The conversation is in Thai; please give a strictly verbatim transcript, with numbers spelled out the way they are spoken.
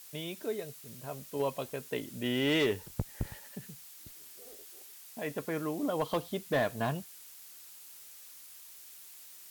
นี้ก็ยังเห็นทำตัวปกติดีใครจะไปรู้ล่ะว่าเขาคิดแบบนั้น